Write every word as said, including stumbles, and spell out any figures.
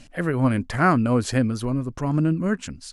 Everyone in town knows him as one of the prominent merchants.